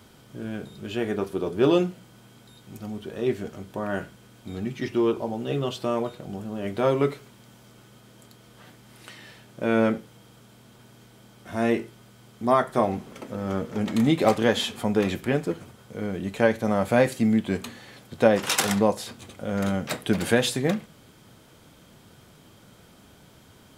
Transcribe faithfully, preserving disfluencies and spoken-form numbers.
Uh, we zeggen dat we dat willen. Dan moeten we even een paar minuutjes door, allemaal Nederlandstalig, allemaal heel erg duidelijk. Uh, hij maakt dan uh, een uniek adres van deze printer. Uh, je krijgt daarna vijftien minuten de tijd om dat uh, te bevestigen.